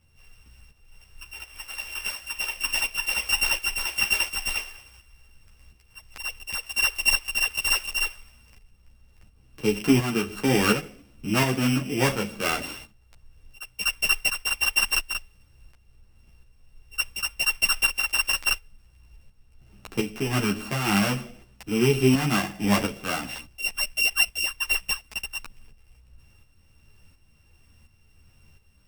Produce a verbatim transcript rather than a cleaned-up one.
To two hundred four, Northern Watercraft. To two hundred five, Louisiana Watercraft.